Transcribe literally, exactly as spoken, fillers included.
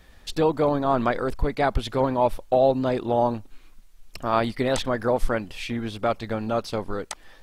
Still going on. My earthquake app was going off all night long. Uh, you can ask my girlfriend. She was about to go nuts over it.